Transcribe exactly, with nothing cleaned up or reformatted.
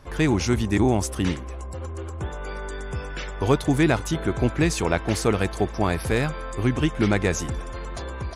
Créer aux jeux vidéo en streaming. Retrouvez l'article complet sur la console rétro point F R, rubrique Le Magazine.